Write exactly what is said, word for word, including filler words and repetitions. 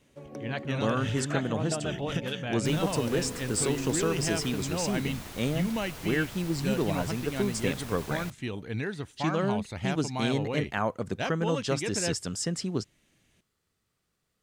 learned his criminal history, was able to list the social services he was receiving and where he was utilizing the food stamps program. She learned he was in and out of the criminal justice system since he was